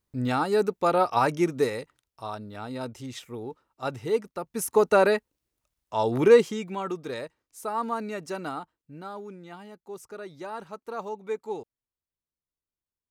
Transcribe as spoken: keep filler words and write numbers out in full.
ನ್ಯಾಯದ್ ಪರ ಆಗಿರ್ದೇ ಆ ನ್ಯಾಯಾಧೀಶ್ರು ಅದ್ಹೇಗ್ ತಪ್ಪಿಸ್ಕೋತಾರೆ?! ಅವ್ರೇ ಹೀಗ್ ಮಾಡುದ್ರೆ ಸಾಮಾನ್ಯ ಜನ ನಾವು ನ್ಯಾಯಕ್ಕೋಸ್ಕರ ಯಾರ್ಹತ್ರ ಹೋಗ್ಬೇಕು?!